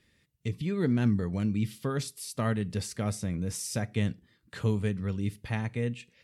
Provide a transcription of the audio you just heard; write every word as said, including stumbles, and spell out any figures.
If you remember when we first started discussing this second COVID relief package,